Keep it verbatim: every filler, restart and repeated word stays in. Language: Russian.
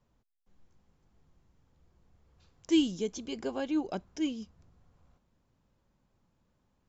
ты я тебе говорю а ты